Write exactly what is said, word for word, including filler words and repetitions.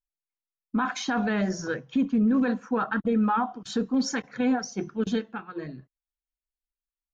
Mark Chavez quitte une nouvelle fois Adema pour se consacrer à ses projets parallèles.